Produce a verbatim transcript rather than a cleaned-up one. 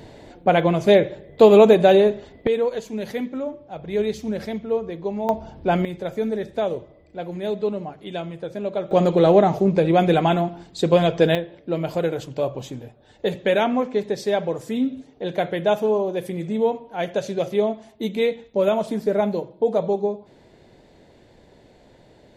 para conocer todos los detalles, pero es un ejemplo, a priori es un ejemplo de cómo la Administración del Estado, la comunidad autónoma y la Administración local, cuando colaboran juntas y van de la mano, se pueden obtener los mejores resultados posibles. Esperamos que este sea, por fin, el carpetazo definitivo a esta situación y que podamos ir cerrando poco a poco